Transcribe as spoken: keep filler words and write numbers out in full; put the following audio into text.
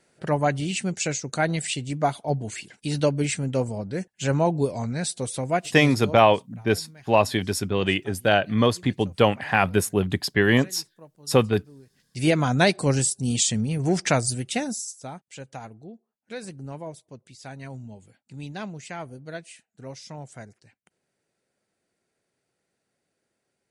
Prowadziliśmy przeszukanie w siedzibach obu firm i zdobyliśmy dowody, że mogły one stosować... Things about this philosophy of disability is that most people don't have this lived experience, so the... Dwiema najkorzystniejszymi wówczas zwycięzca przetargu rezygnował z podpisania umowy. Gmina musiała wybrać droższą ofertę.